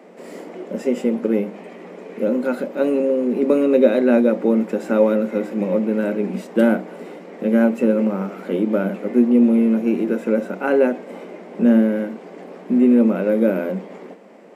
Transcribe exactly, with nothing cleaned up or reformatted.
Kasi syempre, ang, ang ibang nag-aalaga po, nagsasawa na sa mga ordinaryong isda. Naghahanap sila ng mga kakaiba. Katulad nyo mo yung nakikita sila sa alat na hindi nila maalagaan.